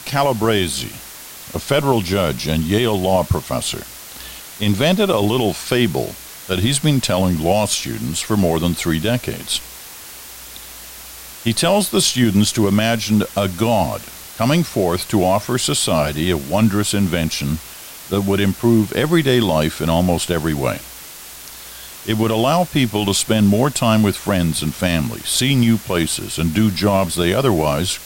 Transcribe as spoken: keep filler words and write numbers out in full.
Calabrese, a federal judge and Yale law professor, invented a little fable that he's been telling law students for more than three decades. He tells the students to imagine a god coming forth to offer society a wondrous invention that would improve everyday life in almost every way. It would allow people to spend more time with friends and family, see new places, and do jobs they otherwise